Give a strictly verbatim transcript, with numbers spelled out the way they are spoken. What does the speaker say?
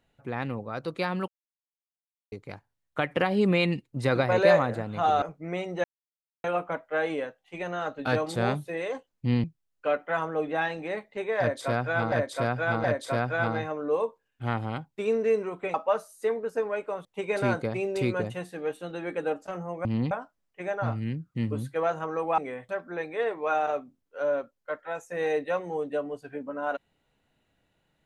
Plan होगा तो क्या हम लोग, क्या कटरा ही मेन तो जगह है पहले, क्या वहां जाने के लिए? हाँ मेन जगह कटरा ही है, ठीक है ना। तो अच्छा। जम्मू से हम्म। कटरा हम लोग जाएंगे, ठीक है। अच्छा कटरा हाँ, में अच्छा कटरा हाँ, में अच्छा कटरा हाँ। में हम लोग हाँ हाँ। तीन दिन रुके वापस, सेम टू सेम वही कौन, ठीक है ना। ठीक है, तीन दिन में ठीक है। अच्छे से वैष्णो देवी का दर्शन हम्म होगा, ठीक है ना। हम्म हम्म। उसके बाद हम लोग आएंगे ट्रिप लेंगे वह, अ, कटरा से जम्मू, जम्मू से फिर बनारस।